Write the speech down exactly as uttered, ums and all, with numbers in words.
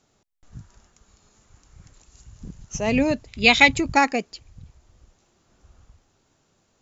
салют я хочу какать